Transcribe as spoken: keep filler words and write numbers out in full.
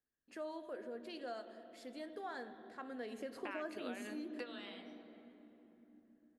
周或者说这个时间段他们的一些促销信息。对。